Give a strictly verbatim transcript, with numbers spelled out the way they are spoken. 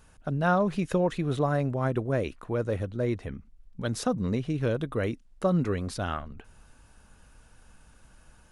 and now he thought he was lying wide awake where they had laid him, when suddenly he heard a great thundering sound.